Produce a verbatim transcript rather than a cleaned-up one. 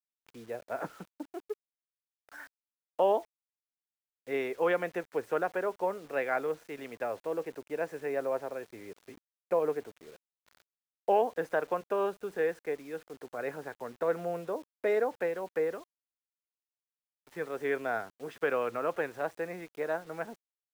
y ya. O, eh, obviamente, pues sola, pero con regalos ilimitados. Todo lo que tú quieras ese día lo vas a recibir, ¿sí? Todo lo que tú quieras. O estar con todos tus seres queridos, con tu pareja, o sea, con todo el mundo, pero, pero, pero, sin recibir nada. Uy, pero no lo pensaste ni siquiera, no me